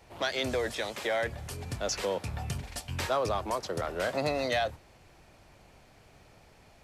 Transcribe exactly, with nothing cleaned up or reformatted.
My indoor junkyard. That's cool. That was off Monster Garage, right? Mm-hmm, yeah.